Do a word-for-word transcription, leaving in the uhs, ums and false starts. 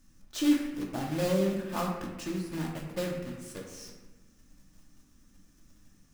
chiefly by knowing how to choose my acquaintances.